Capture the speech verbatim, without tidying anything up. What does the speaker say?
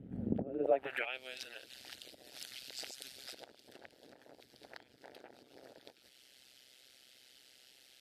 This is like the driveway, isn't it?